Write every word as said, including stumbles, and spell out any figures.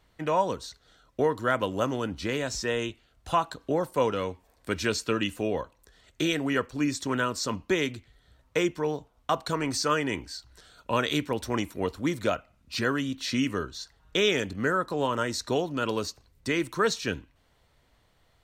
dollars. Or grab a Lemelin J S A, puck, or photo for just thirty-four dollars. And we are pleased to announce some big April upcoming signings. On April twenty-fourth, we've got Jerry Cheevers and Miracle on Ice gold medalist Dave Christian.